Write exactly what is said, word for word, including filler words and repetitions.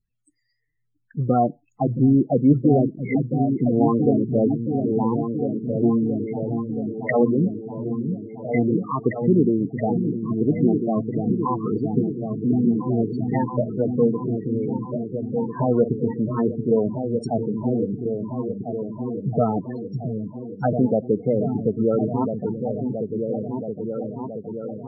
But I do, I do feel like I get back more than it does along with being intelligent and the opportunity that the individual self again offers to have that threshold of high repetition, high skill, type of game. But I think that's okay because we already have that.